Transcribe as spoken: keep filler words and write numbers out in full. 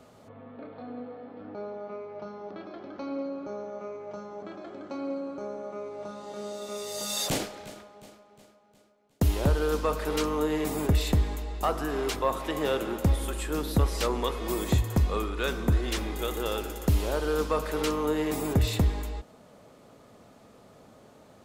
Diyarbakırlıymış, adı Bahtiyar, suçu sosyalmakmış, öğrendiğim kadar. Diyarbakırlıymış,